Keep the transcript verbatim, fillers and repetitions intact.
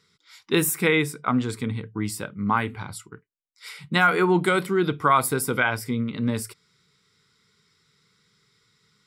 In this case, I'm just going to hit reset my password. Now it will go through the process of asking, in this case,